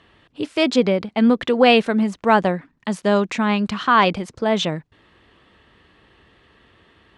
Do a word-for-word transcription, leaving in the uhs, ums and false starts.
He fidgeted and looked away from his brother, as though trying to hide his pleasure.